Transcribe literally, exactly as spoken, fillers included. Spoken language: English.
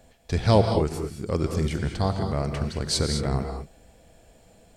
to help with other things you're going to talk about in terms of like setting bound